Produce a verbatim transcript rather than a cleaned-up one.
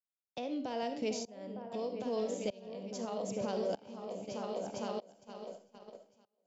M. Balakrishnan, Gopal Singh, and Charles Pagla.